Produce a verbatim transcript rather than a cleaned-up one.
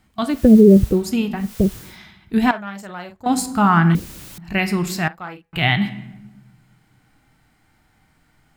Osittain se johtuu siitä, että yhdellä naisella ei ole koskaan resursseja kaikkeen.